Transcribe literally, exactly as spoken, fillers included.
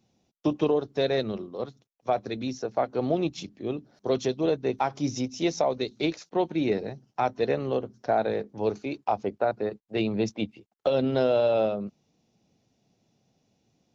tuturor terenurilor, va trebui să facă municipiul procedură de achiziție sau de expropriere a terenurilor care vor fi afectate de investiții. În